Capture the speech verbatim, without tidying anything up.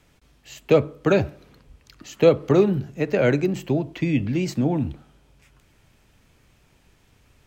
Støple. Støplen etter elgen sto tydelig i snoren.